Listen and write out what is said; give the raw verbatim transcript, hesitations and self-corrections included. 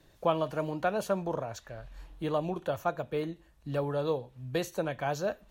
Quan la tramuntana s'emborrasca i la murta fa capell, llaurador, vés-te'n a casa,